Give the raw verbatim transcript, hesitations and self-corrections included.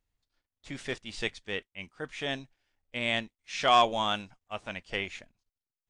two fifty-six bit encryption, and S H A one authentication.